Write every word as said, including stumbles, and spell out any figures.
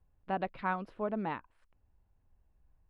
that accounts for the mask.